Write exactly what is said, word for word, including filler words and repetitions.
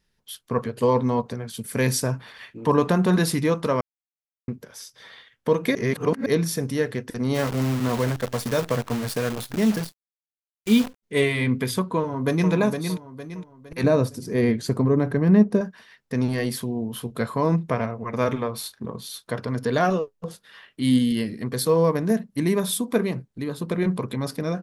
su propio torno, tener su fresa. Por lo tanto, él decidió trabajar en ventas. ¿Por qué? Eh, él sentía que tenía una buena capacidad para convencer a los clientes y eh, empezó con, vendiendo helados. Vendiendo, vendiendo, helados. Eh, se compró una camioneta, tenía ahí su, su cajón para guardar los, los cartones de helados y eh, empezó a vender y le iba súper bien, le iba súper bien porque más que nada